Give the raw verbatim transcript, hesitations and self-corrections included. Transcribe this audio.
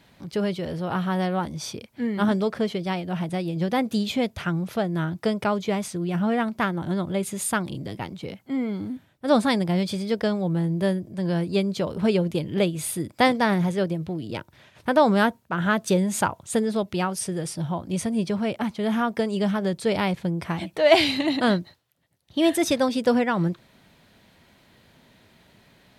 就会觉得说啊他在乱写、嗯、然后很多科学家也都还在研究，但的确糖分啊跟高 G I 食物一样，它会让大脑有那种类似上瘾的感觉。嗯，那这种上瘾的感觉其实就跟我们的那个烟酒会有点类似，但是当然还是有点不一样。那当我们要把它减少甚至说不要吃的时候，你身体就会啊觉得它要跟一个它的最爱分开。对，嗯，因为这些东西都会让我们